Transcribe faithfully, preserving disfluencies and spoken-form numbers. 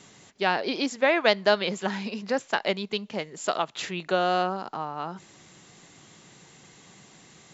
Yeah, it is very random. It's like just uh, anything can sort of trigger uh